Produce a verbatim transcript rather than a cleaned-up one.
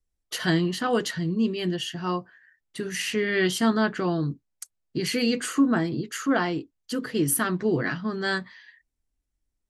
城稍微城里面的时候，就是像那种，也是一出门一出来就可以散步，然后呢，